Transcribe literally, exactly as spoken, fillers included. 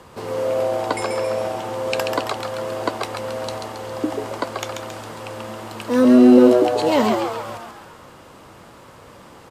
Um, yeah.